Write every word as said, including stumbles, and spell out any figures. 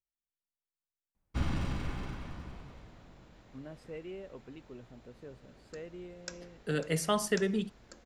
Una serie o película fantasiosa. Serie. Ee, Esans sebebi